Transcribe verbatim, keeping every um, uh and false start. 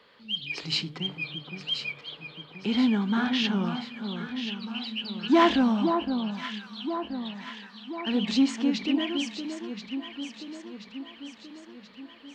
Slyšíte? Ireno, Mášo, Jaro, ale břízky ještě nerozbízky.